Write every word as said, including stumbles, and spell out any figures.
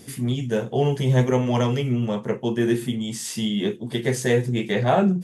definida ou não tem regra moral nenhuma para poder definir se o que que é certo e o que que é errado,